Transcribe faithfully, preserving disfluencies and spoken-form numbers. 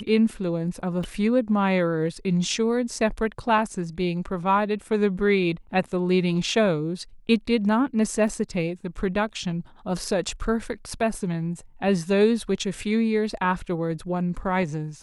influence of a few admirers ensured separate classes being provided for the breed at the leading shows, it did not necessitate the production of such perfect specimens as those which a few years afterwards won prizes.